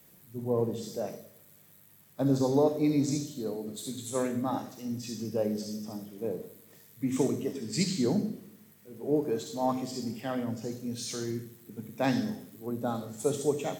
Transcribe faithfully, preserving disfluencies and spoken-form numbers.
the world is today. And there's a lot in Ezekiel that speaks very much into the days and the times we live. Before we get to Ezekiel, over August, Mark is going to be carrying on taking us through the book of Daniel. We've already done the first four chapters